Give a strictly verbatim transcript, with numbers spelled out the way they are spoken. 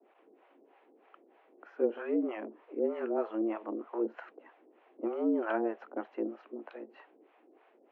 К сожалению, я ни разу не был на выставке, и мне не нравится картины смотреть.